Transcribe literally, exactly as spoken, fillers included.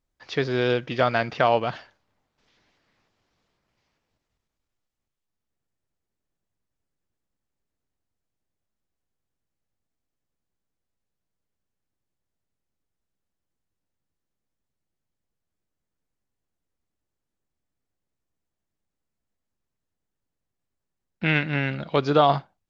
确实比较难挑吧。嗯嗯，我知道。